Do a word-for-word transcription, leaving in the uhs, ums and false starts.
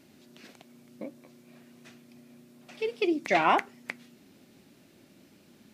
Kitty, kitty, drop.